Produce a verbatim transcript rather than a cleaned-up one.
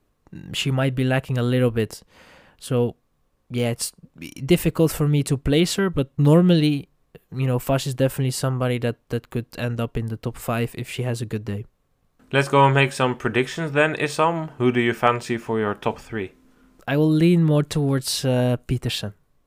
she might be lacking a little bit. So yeah, it's difficult for me to place her, but normally, you know, Vash is definitely somebody that, that could end up in the top five if she has a good day. Let's go and make some predictions then, Issam. Who do you fancy for your top three? I will lean more towards uh, Pietersen.